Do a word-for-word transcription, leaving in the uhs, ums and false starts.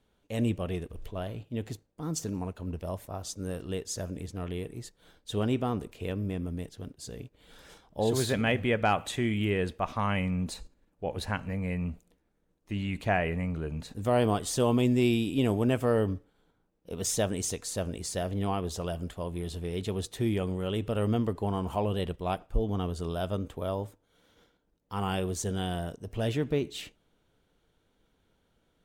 anybody that would play, you know, because bands didn't want to come to Belfast in the late seventies and early eighties. So any band that came, me and my mates went to see. Also, so was it maybe about two years behind what was happening in the U K and England? Very much so. I mean, the you know, whenever it was seventy-six, seventy-seven, you know, I was eleven, twelve years of age. I was too young, really, but I remember going on holiday to Blackpool when I was eleven, twelve, and I was in a the Pleasure Beach.